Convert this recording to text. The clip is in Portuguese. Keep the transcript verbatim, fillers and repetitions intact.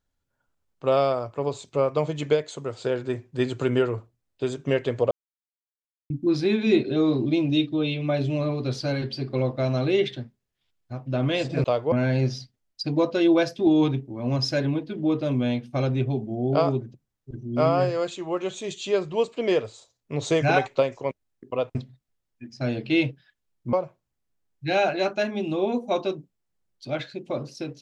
pra, pra você, pra dar um feedback sobre a série de- desde o primeiro, desde a primeira temporada. Inclusive, eu lhe indico aí mais uma outra série para você colocar na lista, rapidamente, Sim, tá agora? mas você bota aí Westworld, pô. É uma série muito boa também, que fala de robô, Ah, de ah, tecnologia. eu acho que hoje eu assisti as duas primeiras. Não sei como é Já que tá em quanto temporada saiu aqui, agora. já, já terminou, falta, acho que você,